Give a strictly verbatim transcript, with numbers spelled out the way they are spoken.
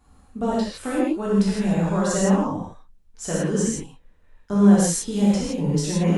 But Frank wouldn't have had a horse at all, said Lizzie, unless he had taken Mister